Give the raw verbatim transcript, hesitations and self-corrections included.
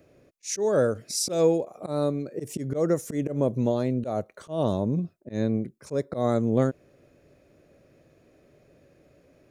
Sure. So um, if you go to freedom of mind dot com and click on Learn